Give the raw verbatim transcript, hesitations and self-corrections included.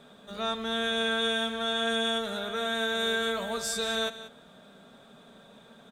غم مهر حسین